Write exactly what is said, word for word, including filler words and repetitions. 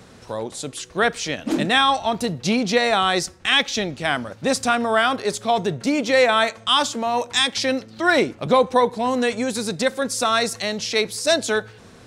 Pro subscription. And now onto D J I's action camera. This time around, it's called the D J I Osmo Action three, a GoPro clone that uses a different size and shape sensor